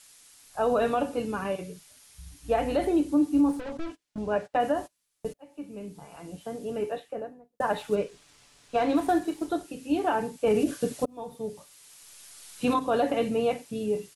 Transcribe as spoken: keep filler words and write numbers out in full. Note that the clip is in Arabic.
او عماره المعابد. يعني لازم يكون في مصادر مؤكده نتاكد منها، يعني عشان ايه ما يبقاش كلامنا كده عشوائي. يعني مثلا في كتب كتير عن التاريخ بتكون موثوقه، في مقالات علميه كتير،